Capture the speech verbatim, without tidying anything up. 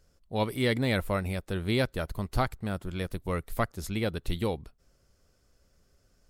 Och av egna erfarenheter vet jag att kontakt med Athletic Work faktiskt leder till jobb.